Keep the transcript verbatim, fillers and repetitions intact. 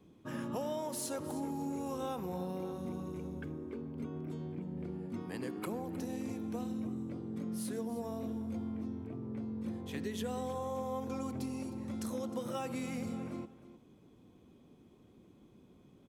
Au secours à moi, mais ne comptez pas sur moi. J'ai déjà englouti trop de braguis.